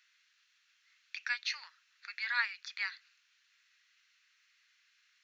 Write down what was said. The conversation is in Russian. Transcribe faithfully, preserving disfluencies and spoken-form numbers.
Пикачу, выбираю тебя.